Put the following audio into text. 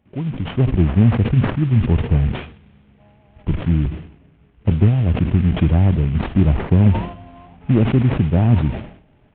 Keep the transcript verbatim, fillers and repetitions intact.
quanto sua presença tem sido importante, porque é dela que tenho tirado a inspiração e a felicidade